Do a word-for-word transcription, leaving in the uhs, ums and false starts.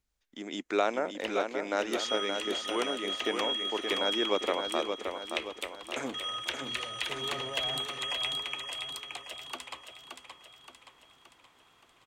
y, y plana y, y en plana, la que nadie sabe en qué es bueno y en qué no, porque nadie lo ha trabajado.